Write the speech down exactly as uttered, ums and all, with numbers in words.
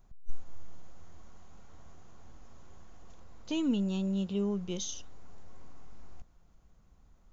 ты меня не любишь